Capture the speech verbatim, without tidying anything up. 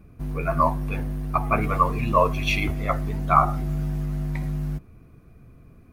Quella notte apparivano illogici e avventati.